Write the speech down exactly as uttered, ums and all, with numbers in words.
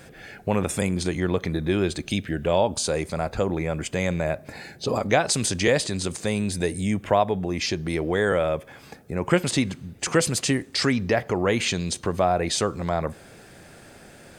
one of the things that you're looking to do is to keep your dog safe, and I totally understand that. So I've got some suggestions of things that you probably should be aware of. You know, Christmas tree, Christmas tree decorations provide a certain amount of